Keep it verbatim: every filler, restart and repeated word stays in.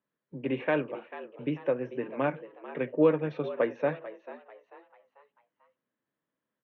Grijalba, vista desde el mar, recuerda esos paisajes.